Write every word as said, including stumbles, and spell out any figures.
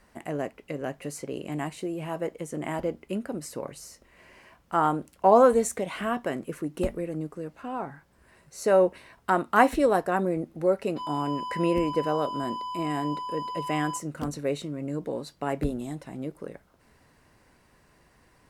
elect- electricity and actually have it as an added income source. Um, all of this could happen if we get rid of nuclear power. So um, I feel like I'm re- working on community development and uh, advance in conservation renewables by being anti-nuclear.